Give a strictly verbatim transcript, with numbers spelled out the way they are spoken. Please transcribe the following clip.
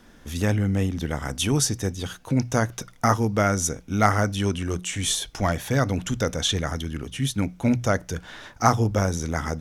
via le mail de la radio, c'est-à-dire contact arobase laradiodulotus point fr, donc tout attaché la radio du Lotus, donc contact arobase la radio